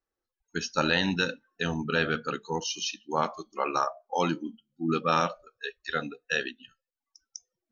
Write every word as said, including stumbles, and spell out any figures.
Questa land è un breve percorso situato tra la Hollywood Boulevard e Grand Avenue.